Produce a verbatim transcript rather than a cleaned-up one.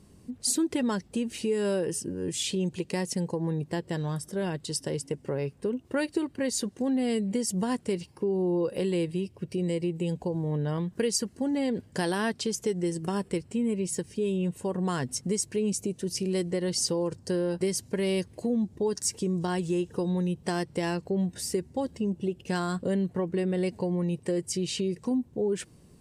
Suntem activi și implicați în comunitatea noastră, acesta este proiectul. Proiectul presupune dezbateri cu elevii, cu tinerii din comună, presupune ca la aceste dezbateri tinerii să fie informați despre instituțiile de resort, despre cum pot schimba ei comunitatea, cum se pot implica în problemele comunității și cum își